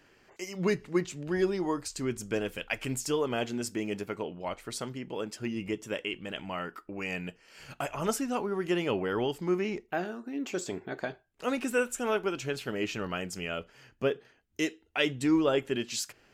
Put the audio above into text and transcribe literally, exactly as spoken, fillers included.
Which, which really works to its benefit. I can still imagine this being a difficult watch for some people until you get to that eight minute mark when I honestly thought we were getting a werewolf movie. Oh, interesting. Okay. I mean, because that's kind of like what the transformation reminds me of. But it, I do like that it just